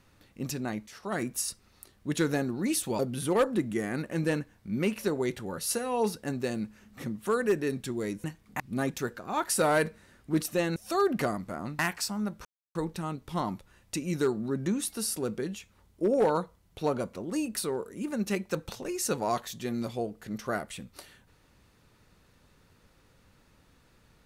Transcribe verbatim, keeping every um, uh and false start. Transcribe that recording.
into nitrites, which are then reswallowed, absorbed again, and then make their way to our cells, and then converted into a nitric oxide, which then, third compound, acts on the proton pump to either reduce the slippage, or plug up the leaks, or even take the place of oxygen in the whole contraption.